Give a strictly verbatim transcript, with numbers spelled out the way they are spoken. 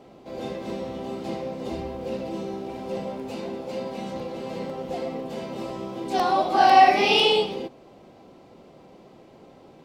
Don't worry.